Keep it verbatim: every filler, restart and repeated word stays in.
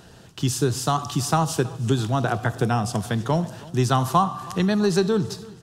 qui, se sent, qui sentent ce besoin d'appartenance, en fin de compte, les enfants et même les adultes.